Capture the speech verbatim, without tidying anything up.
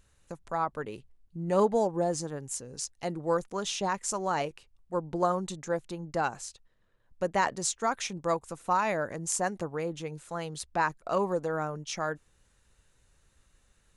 of property, noble residences, and worthless shacks alike were blown to drifting dust. But that destruction broke the fire and sent the raging flames back over their own charred